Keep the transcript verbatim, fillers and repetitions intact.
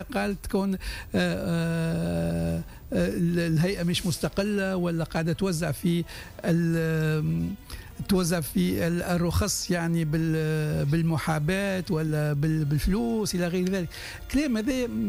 قال تكون الهيئة مش مستقلة ولا قاعدة توزع في توزع في الرخص يعني بالمحاباة ولا بالفلوس إلى غير ذلك. كلام هذا